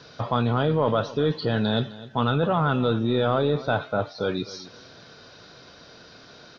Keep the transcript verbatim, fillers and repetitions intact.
فراخوانی‌های وابسته به کرنل مانند راه‌اندازی‌های سخت افزاری است.